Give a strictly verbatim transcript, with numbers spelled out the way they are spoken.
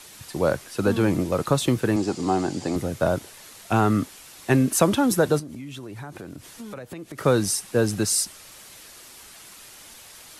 to work. So they're doing a lot of costume fittings at the moment and things like that. Um, and sometimes that doesn't usually happen. Mm. But I think because there's this